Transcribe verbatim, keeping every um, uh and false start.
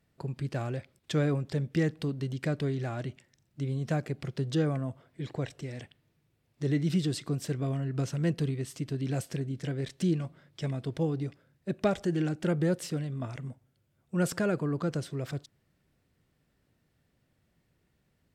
compitale, cioè un tempietto dedicato ai Lari, divinità che proteggevano il quartiere. Dell'edificio si conservavano il basamento rivestito di lastre di travertino, chiamato podio, e parte della trabeazione in marmo. Una scala collocata sulla facciata